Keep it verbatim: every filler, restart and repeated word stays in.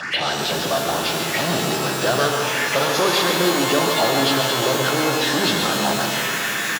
trying to think about what you can do, endeavor, but unfortunately we don't always have the luxury of choosing our moment.